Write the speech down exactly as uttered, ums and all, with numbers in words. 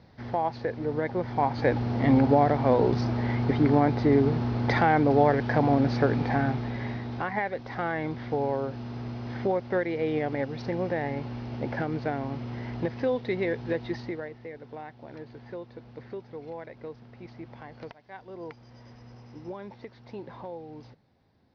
faucet, your regular faucet and your water hose, if you want to time the water to come on a certain time. I have it timed for four thirty a m every single day. It comes on. And the filter here that you see right there, the black one, is the filter, the filter of water that goes to P C pipe. Because I got little one sixteenth holes